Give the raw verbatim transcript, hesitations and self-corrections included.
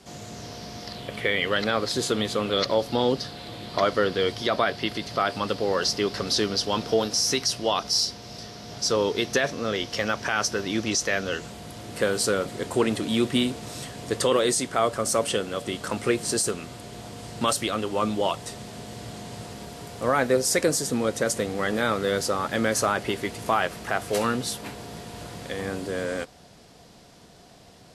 Okay, right now the system is on the off mode. However, the Gigabyte P fifty-five motherboard still consumes one point six watts. So it definitely cannot pass the E U P standard, because uh, according to E U P, the total A C power consumption of the complete system must be under one watt. Alright, the second system we're testing right now, there's uh, M S I P fifty-five platforms, and uh,